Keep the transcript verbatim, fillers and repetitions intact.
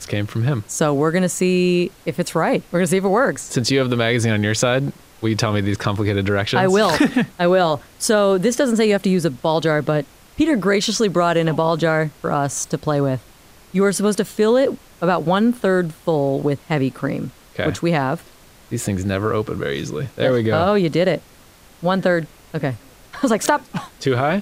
This came from him. So we're going to see if it's right. We're going to see if it works. Since you have the magazine on your side, will you tell me these complicated directions? I will. I will. So this doesn't say you have to use a ball jar, but Peter graciously brought in a ball jar for us to play with. You are supposed to fill it about one third full with heavy cream, okay. which we have. These things never open very easily. There we go. Oh, you did it. One third. Okay. I was like, stop. Too high?